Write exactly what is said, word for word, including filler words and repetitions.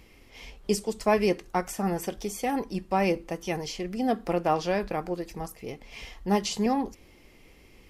Искусствовед Оксана Саркисян и поэт Татьяна Щербина продолжают работать в Москве. Начнем